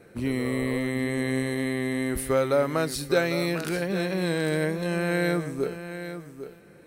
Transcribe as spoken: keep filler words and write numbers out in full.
فلم استيقظ